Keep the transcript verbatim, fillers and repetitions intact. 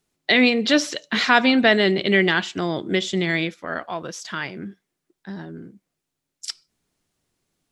I mean, just having been an international missionary for all this time, um,